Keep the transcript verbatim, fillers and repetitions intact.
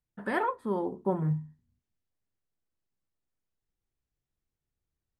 ¿Perros o cómo?